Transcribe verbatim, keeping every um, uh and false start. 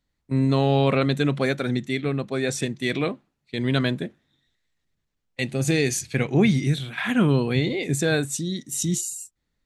No, realmente no podía transmitirlo, no podía sentirlo, genuinamente. Entonces, pero uy, es raro, ¿eh? O sea, sí, sí.